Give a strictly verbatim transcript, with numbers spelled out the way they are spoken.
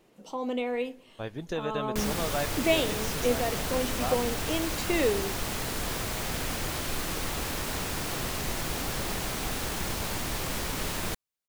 Pulmonary Bei Winterwetter mit Sommerreifen vein is that it's going to be going into